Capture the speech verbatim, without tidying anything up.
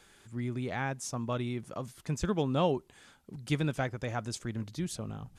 really add somebody of, of considerable note, given the fact that they have this freedom to do so now.